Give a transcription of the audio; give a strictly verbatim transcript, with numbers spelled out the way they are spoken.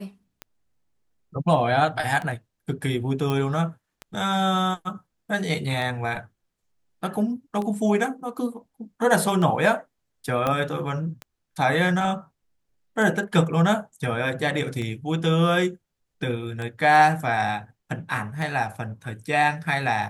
Đúng rồi á, bài hát này cực kỳ vui tươi luôn đó. Nó, nó nhẹ nhàng và nó cũng nó cũng vui đó, nó cứ rất là sôi nổi á. Trời ơi, tôi vẫn thấy nó rất là tích cực luôn á. Trời ơi, giai điệu thì vui tươi, từ lời ca và hình ảnh hay là phần thời trang hay là